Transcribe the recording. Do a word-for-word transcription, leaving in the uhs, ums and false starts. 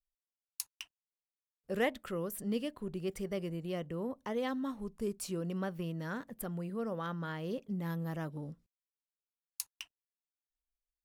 Red Cross nĩ gĩkundi gĩteithagĩrĩria andũ arĩa mahutĩtio nĩ mathĩna ta mũihũro wa maĩ na ng'aragu.